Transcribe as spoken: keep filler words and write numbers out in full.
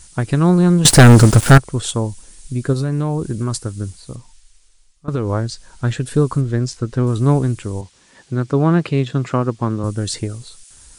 I can only understand that the fact was so because I know it must have been so. Otherwise, I should feel convinced that there was no interval, and that the one occasion trod upon the other's heels.